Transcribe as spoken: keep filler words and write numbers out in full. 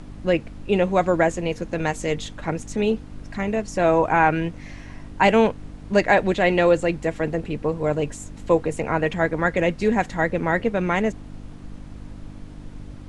like, you know, whoever resonates with the message comes to me, kind of. So um, I don't, like, I, which I know is like different than people who are like focusing on their target market. I do have target market, but mine is